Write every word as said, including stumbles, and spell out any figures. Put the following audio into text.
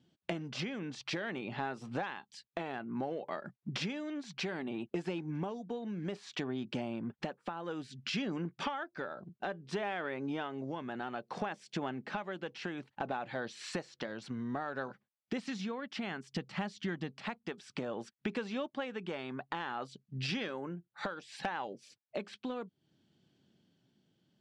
And June's Journey has that and more. June's Journey is a mobile mystery game that follows June Parker, a daring young woman on a quest to uncover the truth about her sister's murder. This is your chance to test your detective skills because you'll play the game as June herself. Explore